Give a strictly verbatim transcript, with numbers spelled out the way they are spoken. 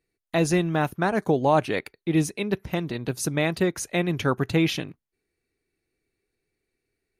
As in mathematical logic, it is independent of semantics and interpretation.